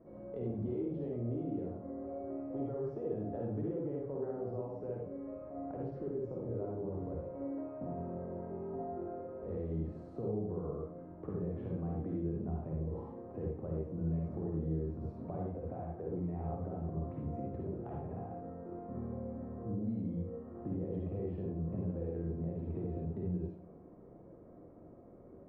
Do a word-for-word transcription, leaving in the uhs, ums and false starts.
engaging media we've ever seen. And, and video game programmers all said, I just created something that I would want to play. A sober prediction might be that nothing will take place in the next forty years, despite the fact that we now have gone from a P C to an iPad. We, the education innovators and the education industry,